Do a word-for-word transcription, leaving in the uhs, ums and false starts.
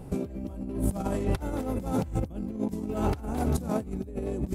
manufaya manula ata ile